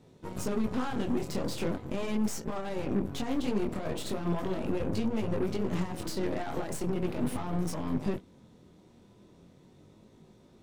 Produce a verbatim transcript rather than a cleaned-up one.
So we partnered with Telstra, and by changing the approach to our modelling, it did mean that we didn't have to outlay significant funds on per